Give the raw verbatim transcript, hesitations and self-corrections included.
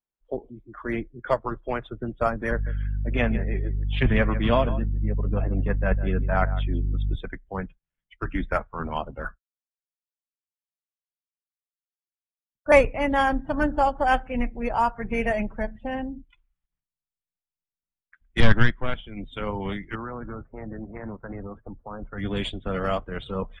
you can create recovery points with inside there. Again, it, should they ever be audited, to be able to go ahead and get that data back to the specific point to produce that for an auditor. Great. And um, someone's also asking if we offer data encryption. Yeah, great question. So it really goes hand in hand with any of those compliance regulations that are out there. So